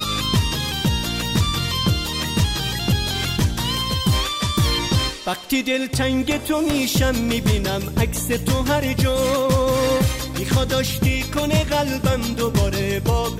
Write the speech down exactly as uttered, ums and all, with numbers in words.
وقتی دلتنگ تو میشم میبینم عکس تو هر جا، میخواد آشتی کنه قلبم دوباره با